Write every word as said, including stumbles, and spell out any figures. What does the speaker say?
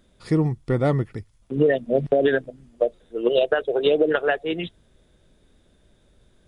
خیر پیدا مکړي. یا نه دا له بس یو دا څه یو بل خلاصې نشته.